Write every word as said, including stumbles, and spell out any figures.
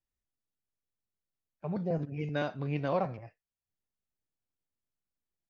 Kamu jangan menghina menghina orang ya.